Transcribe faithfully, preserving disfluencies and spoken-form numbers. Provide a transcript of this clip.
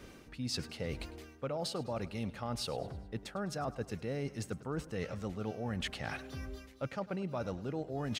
Piece of cake, but also bought a game console. It turns out that today is the birthday of the Little Orange Cat. Accompanied by the Little Orange